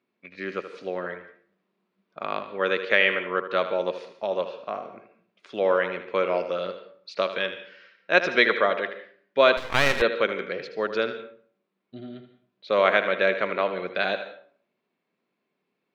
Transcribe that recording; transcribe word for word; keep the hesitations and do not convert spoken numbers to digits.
to do the flooring, uh, where they came and ripped up all the all the um, flooring and put all the stuff in. That's a bigger project, but I ended up putting the baseboards in. Mm-hmm. So I had my dad come and help me with that.